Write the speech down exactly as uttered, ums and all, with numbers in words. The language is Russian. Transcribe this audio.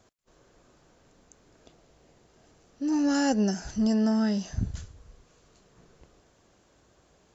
ну ладно не ной